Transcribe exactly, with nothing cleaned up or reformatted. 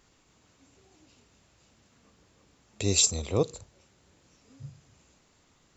песня лед